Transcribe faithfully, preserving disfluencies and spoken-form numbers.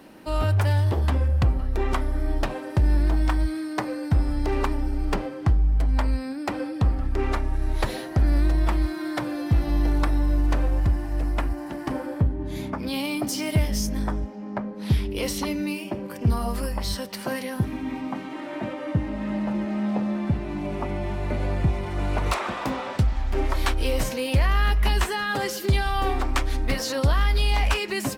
Если миг новый сотворен, если я оказалась в нем без желания и без